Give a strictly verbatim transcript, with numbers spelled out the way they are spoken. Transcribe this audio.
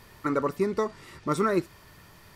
cuarenta por ciento, más una